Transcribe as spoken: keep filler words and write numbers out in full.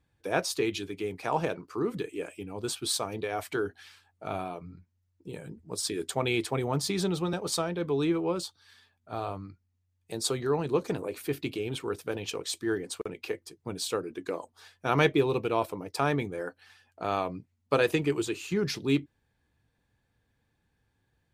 that stage of the game, Cal hadn't proved it yet. You know, this was signed after, um, you know, let's see, the twenty twenty-one season is when that was signed, I believe it was. Um, and so you're only looking at like fifty games worth of N H L experience when it kicked, when it started to go. And I might be a little bit off on my timing there. Um, but I think it was a huge leap